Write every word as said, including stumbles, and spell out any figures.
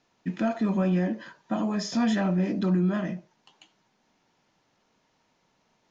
du Parc Royal, paroisse Saint-Gervais dans le Marais.